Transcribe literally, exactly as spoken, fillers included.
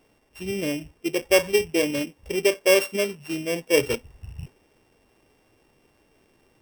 genome to the public domain through the Personal Genome Project.